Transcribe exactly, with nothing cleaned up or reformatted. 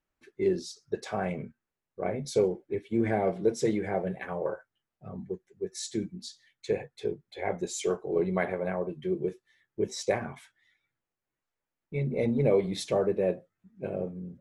is the time, right? So if you have, let's say you have an hour um, with, with students to, to, to have this circle, or you might have an hour to do it with, with staff. And, and you know, you started at um,